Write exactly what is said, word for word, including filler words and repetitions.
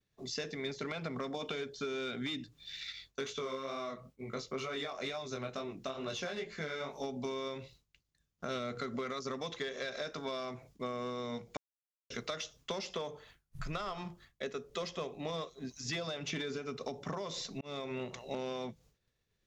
с этим инструментом работает э, ВИД. Так что э, госпожа Яунземе, там, там начальник э, об э, как бы разработке этого. Э, так что то, что к нам, это то, что мы сделаем через этот опрос, мы э,